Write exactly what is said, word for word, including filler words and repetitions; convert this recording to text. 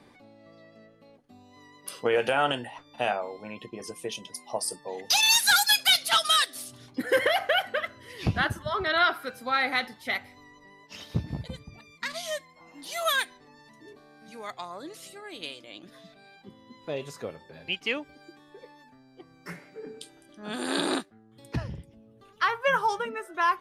We are down in hell. We need to be as efficient as possible. It has only been two months! That's long enough. That's why I had to check. I, you are... You are all infuriating. Faye, just go to bed. Me too? I've been holding this back